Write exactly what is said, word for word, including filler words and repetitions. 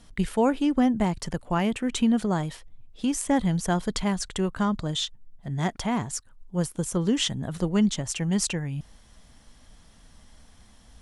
Before he went back to the quiet routine of life, he set himself a task to accomplish, and that task was the solution of the Winchester mystery.